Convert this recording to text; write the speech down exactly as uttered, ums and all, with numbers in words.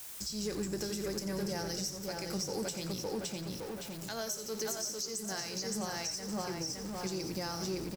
že už by to v životě neudělali, že jsou fakt jako poučení. poučení. Ale jsou to ty, co se přiznají, nehlají, nehlají, kteří udělali.